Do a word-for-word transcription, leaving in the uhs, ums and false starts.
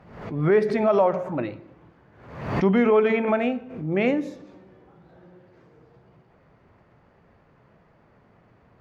wasting a lot of money. To be rolling in money means